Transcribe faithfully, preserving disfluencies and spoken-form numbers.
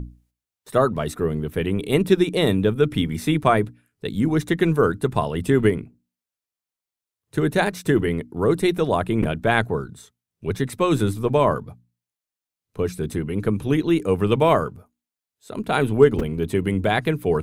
Start by screwing the fitting into the end of the P V C pipe that you wish to convert to poly tubing. To attach tubing, rotate the locking nut backwards, which exposes the barb. Push the tubing completely over the barb, sometimes wiggling the tubing back and forth